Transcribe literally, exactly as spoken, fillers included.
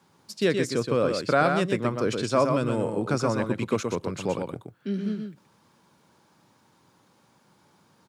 A keď ste odpovedali správne, tak vám to ešte za odmenu ukázalo nejakú pikošku o tom človeku. Mm-hmm.